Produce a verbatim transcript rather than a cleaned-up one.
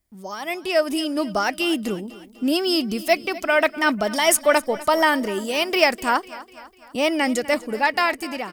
Warranty ಅವಧಿ ಇನ್ನೂ ಬಾಕಿ ಇದ್ರೂ ನೀವ್ ಈ ಡಿಫೆಕ್ಟಿವ್ ಪ್ರಾಡಕ್ಟ್‌ನ ಬದ್ಲಾಯಿಸ್ಕೊಡಕ್ ಒಪ್ಪಲ್ಲ ಅಂದ್ರೆ ಏನ್ರಿ ಅರ್ಥ? ಏನ್ ನನ್ ಜೊತೆ ಹುಡುಗಾಟ ಆಡ್ತಿದೀರ?